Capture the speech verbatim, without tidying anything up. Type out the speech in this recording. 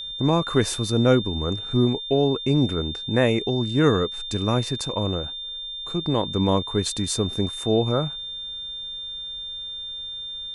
The Marquis was a nobleman whom all England, nay, all Europe, delighted to honour. Could not the Marquis do something for her?